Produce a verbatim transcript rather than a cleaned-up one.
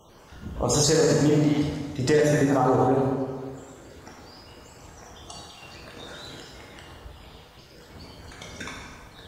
Og så sætter vi dem ind i de der centrale huller.